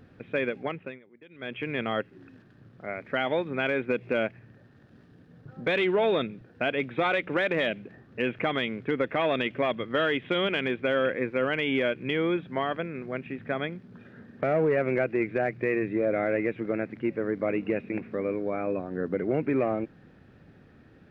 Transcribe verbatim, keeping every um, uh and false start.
to say that one thing that we didn't mention in our uh, travels, and that is that uh, Betty Rowland, that exotic redhead, is coming to the Colony Club very soon. And is there is there any uh, news, Marvin, when she's coming? Well, we haven't got the exact date as yet, Art. I guess we're going to have to keep everybody guessing for a little while longer, but it won't be long.